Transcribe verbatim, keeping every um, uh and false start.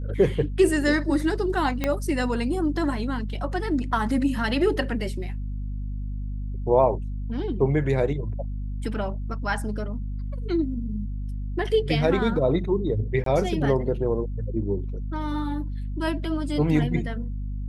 किसी से भी पूछ लो तुम कहाँ के हो, सीधा बोलेंगे हम तो भाई वहां के। और पता है आधे बिहारी भी उत्तर प्रदेश में है। वाह, हम्म। तुम भी बिहारी हो क्या? चुप रहो, बकवास नहीं करो। बट ठीक है, बिहारी कोई हाँ। गाली थोड़ी है, बिहार से सही बात बिलोंग है, करने वालों को बिहारी बोलते हैं। हाँ। बट मुझे तुम थोड़ा ही यूपी, मतलब